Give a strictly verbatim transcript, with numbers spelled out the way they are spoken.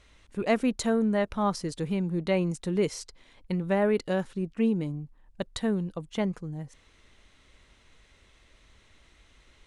Through every tone there passes to him who deigns to list, in varied earthly dreaming, a tone of gentleness.